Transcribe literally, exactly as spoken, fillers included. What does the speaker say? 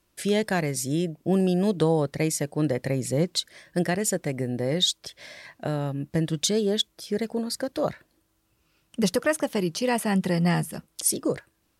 fiecare zi, un minut, două, trei secunde, treizeci, în care să te gândești uh, pentru ce ești recunoscător. Deci tu crezi că fericirea se antrenează? Sigur.